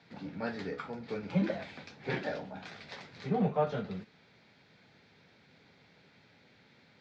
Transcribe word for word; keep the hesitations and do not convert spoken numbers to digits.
マジで本当に変だよ。変だよお前。色も母ちゃんと